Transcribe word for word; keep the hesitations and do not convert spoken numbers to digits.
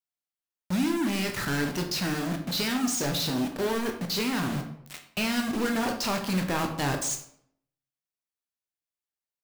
You may have heard the term jam session or jam, and we're not talking about that